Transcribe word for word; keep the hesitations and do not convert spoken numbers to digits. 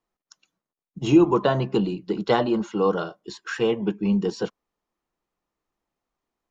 Geobotanically, the Italian flora is shared between the circumpolar and subtropical regions.